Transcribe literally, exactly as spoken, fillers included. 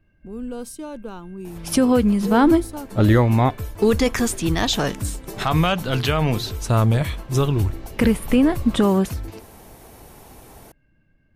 Сьогодні з вами اليوم Ute Christina Scholz, محمد الجاموس, سامح زغلول, Кристина Джолос.